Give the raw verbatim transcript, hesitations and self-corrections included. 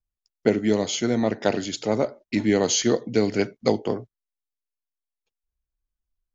per violació de marca registrada i violació del dret d'autor.